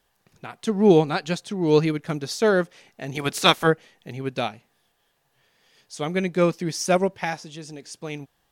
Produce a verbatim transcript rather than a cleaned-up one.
Not to rule, not just to rule. He would come to serve, and he would suffer, and he would die. So I'm going to go through several passages and explain